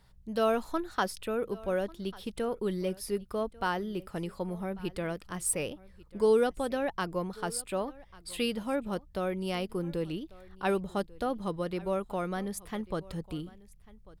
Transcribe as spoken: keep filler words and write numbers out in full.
দৰ্শন শাস্ত্ৰৰ ওপৰত লিখিত উল্লেখযোগ্য পাল লিখনিসমূহৰ ভিতৰত আছে গৌড়পদৰ আগম শাস্ত্ৰ, শ্ৰীধৰ ভট্টৰ ন্যায় কুণ্ডলী আৰু ভট্ট ভবদেৱৰ কৰ্মানুষ্ঠান পদ্ধতি।